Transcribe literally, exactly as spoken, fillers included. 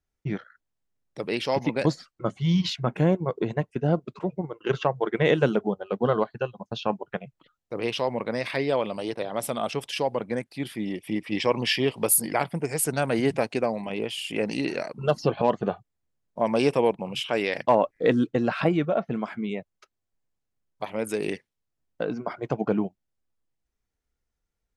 كتير طب ايه شعاب كتير. مرجان؟ بص، مفيش مكان م- هناك في دهب بتروحه من غير شعاب مرجانيه الا اللاجونه. اللاجونه الوحيده اللي ما فيهاش شعاب مرجانيه. طب هي شعاب مرجانيه حيه ولا ميته؟ يعني مثلا انا شفت شعاب مرجانيه كتير في في في شرم الشيخ، بس عارف انت تحس انها ميته كده وما هياش يعني ايه. نفس الحوار في دهب. اه ميته برضه مش حيه يعني. اه، ال- اللي حي بقى في المحميات. محميات زي ايه؟ محميه ابو جالوم.